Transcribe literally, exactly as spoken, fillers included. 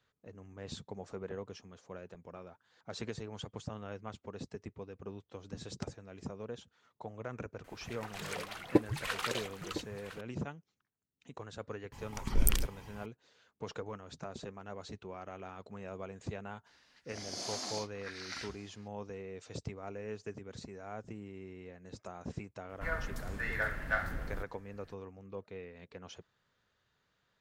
en un mes como febrero, que es un mes fuera de temporada. Así que seguimos apostando una vez más por este tipo de productos desestacionalizadores con gran repercusión en el, en el territorio donde se realizan y con esa proyección nacional e internacional, pues que bueno, esta semana va a situar a la Comunidad Valenciana en el foco del turismo, de festivales, de diversidad y en esta cita gran musical que, que recomiendo a todo el mundo que, que no se